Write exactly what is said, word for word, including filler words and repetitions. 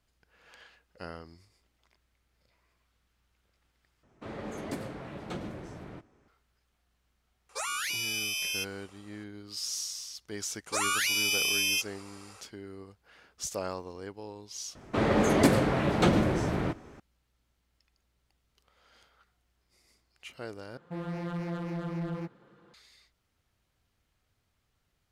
Um, you could use basically the blue that we're using to style the labels. Try that.